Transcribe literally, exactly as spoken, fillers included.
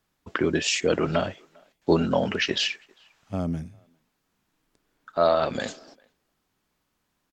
plus au-dessus, Adonai, au nom de Jésus. Amen. Amen.